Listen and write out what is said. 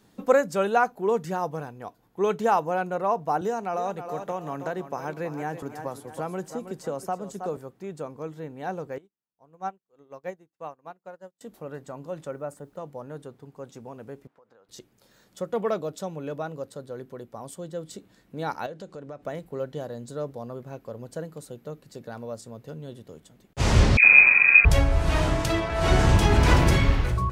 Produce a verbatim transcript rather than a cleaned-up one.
जलिला कुलोढिया अभयारण्य कुलोढिया अभयारण्यर बालियानाल निकट नंडारी पहाड़ में निया जुड़ुवा सूचना मिली। किसी असामाजिक व्यक्ति जंगल में निया लगाई अनुमान लगाई अनुमान फल जंगल जलिबा सहित वन्य जंतु जीवन एवं विपद अच्छी। छोट बड़ गछ मूल्यवान गछ जली पोड़ी पाउंस हो जाउछि। निया आयत्त करने कुलोढिया रेंजर वन विभाग कर्मचारी सहित किसी ग्रामवासी नियोजित होइछन्ति।